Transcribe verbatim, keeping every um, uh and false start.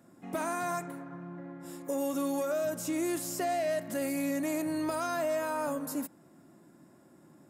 Back, all the words you said laying in my arms.